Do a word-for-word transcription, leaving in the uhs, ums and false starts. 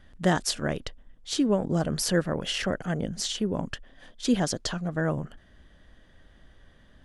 That's right. She won't let him serve her with short onions, she won't. She has a tongue of her own.